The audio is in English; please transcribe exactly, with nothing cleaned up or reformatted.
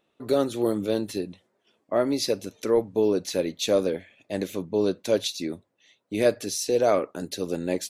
Before guns were invented, armies had to throw bullets at each other, and if a bullet touched you, you had to sit out until the next